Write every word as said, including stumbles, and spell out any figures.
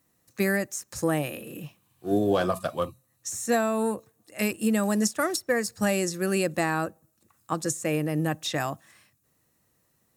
spirits play. Oh, I love that one. So, uh, you know, when the storm spirits play is really about, I'll just say in a nutshell,